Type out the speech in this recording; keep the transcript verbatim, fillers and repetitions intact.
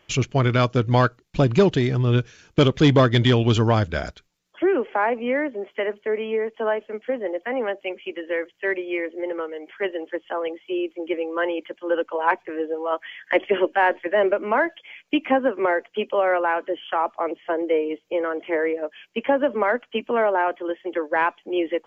It was pointed out that Mark pled guilty and the, that a plea bargain deal was arrived at. True, five years instead of thirty years to life in prison. If anyone thinks he deserves thirty years minimum in prison for selling seeds and giving money to political activism, well, I feel bad for them. But Mark, because of Mark, people are allowed to shop on Sundays in Ontario. Because of Mark, people are allowed to listen to rap music